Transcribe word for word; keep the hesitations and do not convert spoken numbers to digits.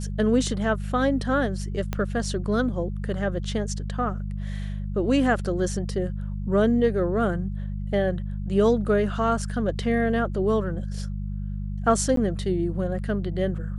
and we should have fine times if Professor Glenholt could have a chance to talk. But we have to listen to Run, Nigger, Run and The Old Gray Hoss Come a-Tearin' Out the Wilderness. I'll sing them to you when I come to Denver.